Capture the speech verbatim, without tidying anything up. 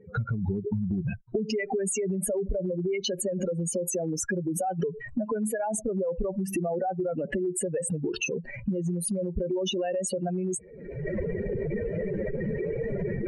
kakav god on bude. U tijeku je sjednica Upravnog vijeća Centra za socijalnu skrb u Zadru, na kojem se raspravlja o propustima u radu ravnateljice Vesne Burčul. Njezinu smjenu predložila je resorna ministrica